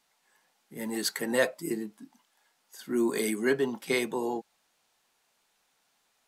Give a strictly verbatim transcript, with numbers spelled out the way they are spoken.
and is connected through a ribbon cable